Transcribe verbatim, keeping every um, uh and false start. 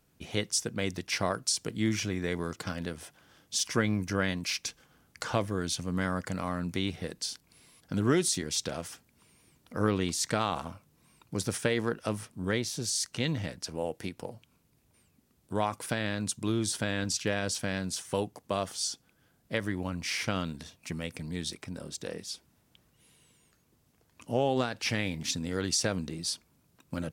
hits that made the charts, but usually they were kind of string-drenched covers of American R and B hits. And the rootsier stuff, early ska, was the favorite of racist skinheads of all people. Rock fans, blues fans, jazz fans, folk buffs, everyone shunned Jamaican music in those days. All that changed in the early seventies when a